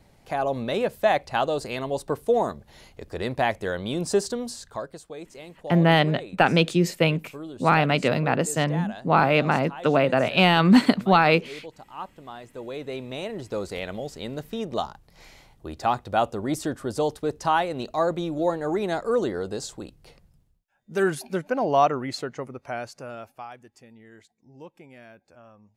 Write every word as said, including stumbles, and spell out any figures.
cattle may affect how those animals perform. It could impact their immune systems, carcass weights, and quality And then grades. That make you think, why am I doing medicine? Why am I the way that I am? Why? Able to optimize the way they manage those animals in the feedlot. We talked about the research results with Ty in the R B Warren Arena earlier this week. There's there's been a lot of research over the past uh, five to ten years looking at um,